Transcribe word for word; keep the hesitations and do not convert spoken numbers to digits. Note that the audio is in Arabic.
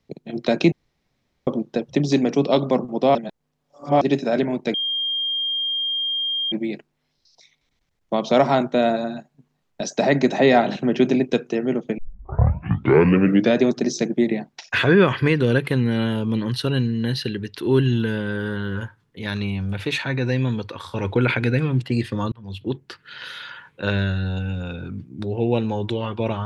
انت اكيد انت بتبذل مجهود اكبر مضاعف قدرت تتعلمها وانت كبير. فبصراحه انت استحق تحية على المجهود اللي انت بتعمله في تتعلم البتاعه دي وانت لسه كبير يعني. حبيبي يا حميد، ولكن آه، من أنصار الناس اللي بتقول آه، يعني مفيش حاجة دايما متأخرة، كل حاجة دايما بتيجي في ميعادها مظبوط. آه، وهو الموضوع عبارة